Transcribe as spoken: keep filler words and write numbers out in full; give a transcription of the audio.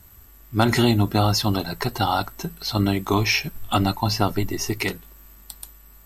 Malgré une opération de la cataracte, son œil gauche en a conservé des séquelles.